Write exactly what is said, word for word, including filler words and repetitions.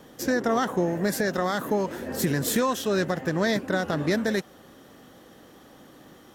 Meses de trabajo, meses de trabajo silencioso de parte nuestra, también del